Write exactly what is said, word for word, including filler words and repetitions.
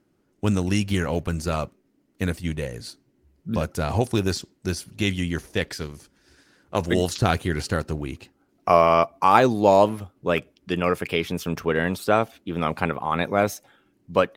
when the league year opens up in a few days. Yeah. But uh, hopefully this this gave you your fix of of Wolves talk here to start the week. Uh, I love like the notifications from Twitter and stuff, even though I'm kind of on it less. But